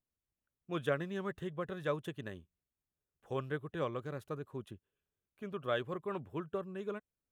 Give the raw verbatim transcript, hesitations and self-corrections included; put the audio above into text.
ମୁଁ ଜାଣିନି ଆମେ ଠିକ୍ ବାଟରେ ଯାଉଚେ କି ନାଇଁ । ଫୋନ୍‌ରେ ଗୋଟେ ଅଲଗା ରାସ୍ତା ଦେଖଉଚି, କିନ୍ତୁ ଡ୍ରାଇଭର କ'ଣ ଭୁଲ୍ ଟର୍ଣ୍ଣ ନେଇଗଲାଣି ।